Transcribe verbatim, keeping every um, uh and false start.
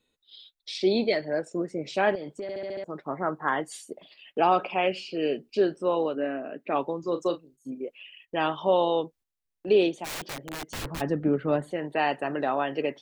十一点才能苏醒，十二点接从床上爬起，然后开始制作我的找工作作品集，然后列一下一整天的计划。就比如说现在咱们聊完这个题